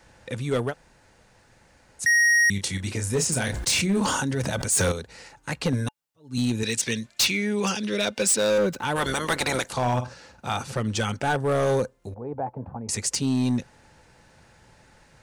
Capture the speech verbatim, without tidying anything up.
If you are YouTube, because this is our two hundredth episode. I cannot believe that it's been two hundred episodes. I remember getting the call uh, from John Favreau way back in twenty sixteen.